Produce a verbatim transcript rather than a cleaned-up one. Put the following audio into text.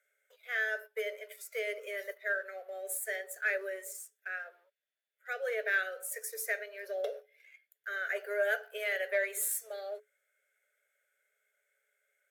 have been interested in the paranormal since I was um, probably about six or seven years old. Uh, I grew up in a very small